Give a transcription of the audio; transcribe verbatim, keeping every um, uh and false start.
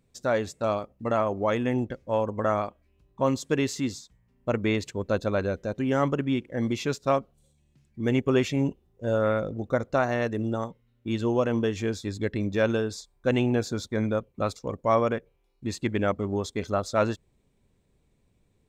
आहिस्ता आहिस्ता बड़ा वायलेंट और बड़ा कॉन्स्पिरेसीज पर बेस्ड होता चला जाता है। तो यहाँ पर भी एक एम्बिशियस था, मैनिपुलेशन वो करता है Dimna, he is over ambitious, he is getting jealous, cunningness उसके अंदर, लस्ट फॉर पावर है, जिसकी बिना पे वो उसके खिलाफ साजिश